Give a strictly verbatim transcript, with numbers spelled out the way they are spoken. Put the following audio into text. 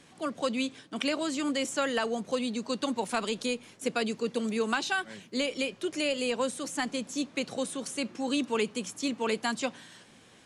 qu'on le produit. Donc l'érosion des sols, là où on produit du coton pour fabriquer, c'est pas du coton bio machin. Oui. Les, les, toutes les, les ressources synthétiques, pétro-sourcées pourries pour les textiles, pour les teintures.